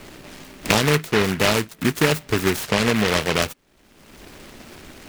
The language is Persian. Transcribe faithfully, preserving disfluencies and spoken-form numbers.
آن تورندایک یکی از پزشکان مراقبت